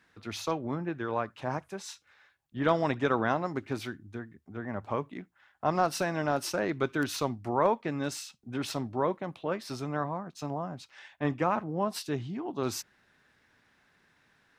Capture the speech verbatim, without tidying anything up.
but they're so wounded, they're like cactus. You don't want to get around them because they're they're they're going to poke you. I'm not saying they're not saved, but there's some brokenness, there's some broken places in their hearts and lives. And God wants to heal those.